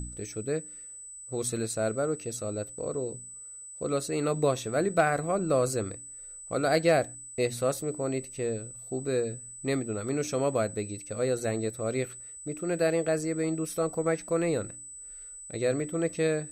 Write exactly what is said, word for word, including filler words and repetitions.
شده حوصله سربر و کسالت بار و خلاصه اینا باشه، ولی به هر حال لازمه. حالا اگر احساس میکنید که خوبه، نمیدونم، اینو شما باید بگید که آیا زنگ تاریخ میتونه در این قضیه به این دوستان کمک کنه یا نه. اگر میتونه که